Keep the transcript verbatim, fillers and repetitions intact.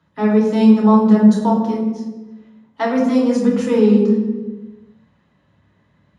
Everything among them talketh, everything is betrayed.